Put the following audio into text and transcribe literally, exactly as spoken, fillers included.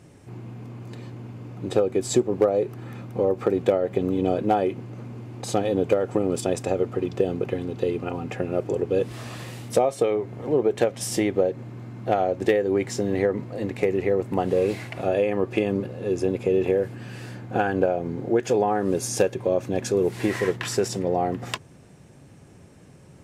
until it gets super bright or pretty dark. And you know, at night, it's not in a dark room, it's nice to have it pretty dim, but during the day you might want to turn it up a little bit. It's also a little bit tough to see, but uh, the day of the week is in here, indicated here with Monday. Uh, A M or P M is indicated here. And um, which alarm is set to go off next, a little P for the system alarm.